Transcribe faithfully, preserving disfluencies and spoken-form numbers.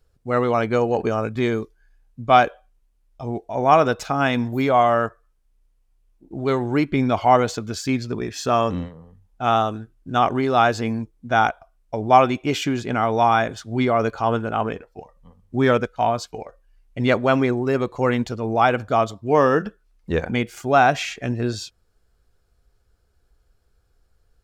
where we want to go, what we want to do. But a, a lot of the time we are, we're reaping the harvest of the seeds that we've sown, mm. um, not realizing that a lot of the issues in our lives, we are the common denominator for. Mm. We are the cause for. And yet when we live according to the light of God's word, yeah. made flesh and his